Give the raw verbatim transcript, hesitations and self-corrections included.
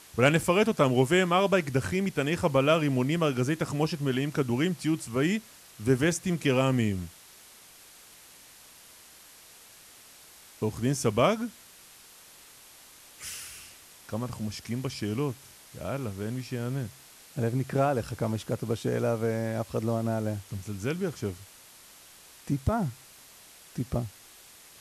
אולי נפרט אותם: רובי אם ארבע, אקדחים, מטעני חבלה, רימונים, ארגזי תחמושת מלאים כדורים, ציוד צבאי ווסטים קרמיים. עורך דין סבג? כמה אנחנו משקיעים בשאלות, יאללה, ואין מי שיענה. הלב נקרא עליך כמה השקעת בשאלה ואף אחד לא ענה עליה. אתה מצלזל בי עכשיו? טיפה, טיפה.